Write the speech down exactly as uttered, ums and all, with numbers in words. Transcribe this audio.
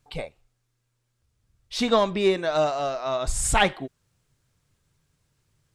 okay. She gonna be in a, a, a cycle